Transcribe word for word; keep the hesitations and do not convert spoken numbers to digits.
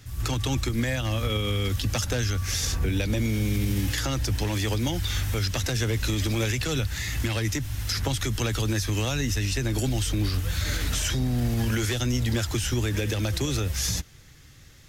qu'en tant que maire euh, qui partage la même crainte pour l'environnement, euh, je partage avec euh, le monde agricole. Mais en réalité, je pense que pour la coordination rurale, il s'agissait d'un gros mensonge. Sous le vernis du Mercosur et de la dermatose,